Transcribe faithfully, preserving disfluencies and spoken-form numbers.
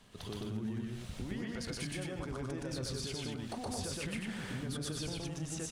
Oui, parce que tu viens de présenter l'association Les Courts Circuits, une association d'initiative